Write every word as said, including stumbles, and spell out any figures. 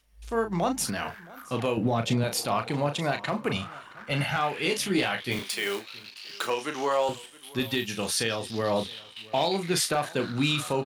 for months now about watching that stock and watching that company and how it's reacting to COVID world, the digital sales world, all of the stuff that we focus